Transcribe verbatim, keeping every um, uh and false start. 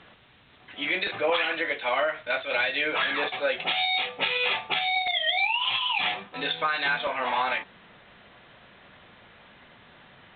You can just go down your guitar, that's what I do, and just like, and just find natural harmonics.